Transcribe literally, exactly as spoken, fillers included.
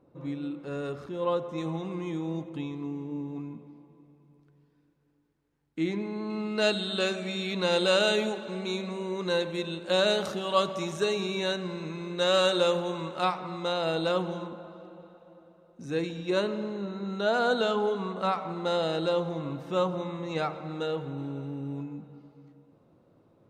بالآخرة هم يوقنون إن الذين لا يؤمنون بالآخرة زينا لهم أعمالهم زينا لهم أعمالهم فهم يعمهون